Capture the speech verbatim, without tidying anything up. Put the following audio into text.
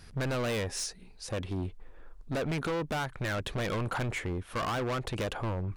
"Menelaus," said he, "let me go back now to my own country, for I want to get home."